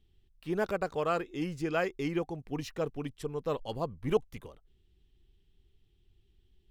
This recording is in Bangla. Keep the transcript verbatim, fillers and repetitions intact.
কেনাকাটা করার এই জেলায় এইরকম পরিষ্কার পরিচ্ছন্নতার অভাব বিরক্তিকর!